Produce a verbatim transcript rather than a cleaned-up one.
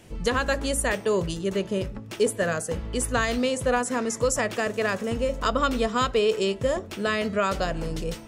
जहां तक ये सेट होगी, ये देखें इस तरह से, इस लाइन में इस तरह से हम इसको सेट करके रख लेंगे। अब हम यहाँ पे एक लाइन ड्रा कर लेंगे।